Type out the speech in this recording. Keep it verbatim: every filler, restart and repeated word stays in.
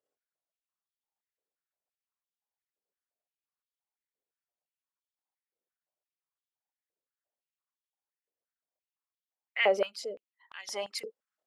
É, a gente a gente